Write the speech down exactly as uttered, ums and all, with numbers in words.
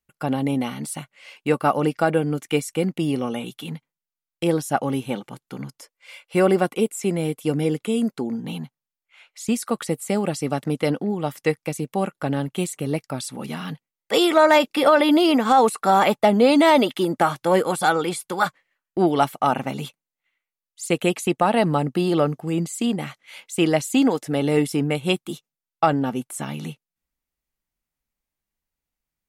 tarkkana nenäänsä, joka oli kadonnut kesken piiloleikin. Elsa oli helpottunut. He olivat etsineet jo melkein tunnin. Siskokset seurasivat, miten Olaf tökkäsi porkkanan keskelle kasvojaan. Piiloleikki oli niin hauskaa, että nenänikin tahtoi osallistua, Olaf arveli. Se keksi paremman piilon kuin sinä, sillä sinut me löysimme heti, Anna vitsaili.